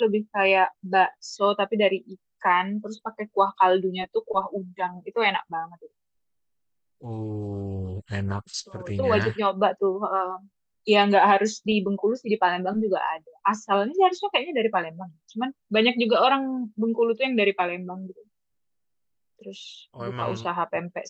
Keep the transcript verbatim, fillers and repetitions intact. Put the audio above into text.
lebih kayak bakso tapi dari ikan, terus pakai kuah kaldunya tuh kuah udang. Itu enak banget. Oh, enak Tuh, itu sepertinya. wajib nyoba tuh. eh. Ya nggak harus di Bengkulu sih, di Palembang juga ada. Asalnya sih harusnya kayaknya dari Palembang. Cuman banyak juga orang Bengkulu tuh yang dari Palembang gitu. Terus Oh, buka emang usaha pempek